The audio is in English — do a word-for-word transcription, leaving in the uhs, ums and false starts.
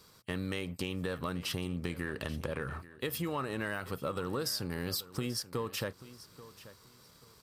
and make Game Dev Unchained bigger and better. If you want to interact with other listeners, please go check